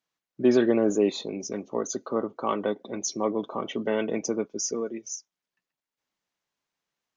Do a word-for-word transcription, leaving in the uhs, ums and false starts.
These organizations enforce a code of conduct and smuggled contraband into the facilities.